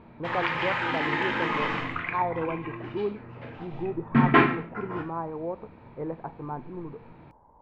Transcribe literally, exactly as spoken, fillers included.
legal goto ngal wi'eten ɗo hayre wonde kuɗoli ɗi duuɓi ha ɗumno kurmi maayo woto e less asaman ɗumnuɗo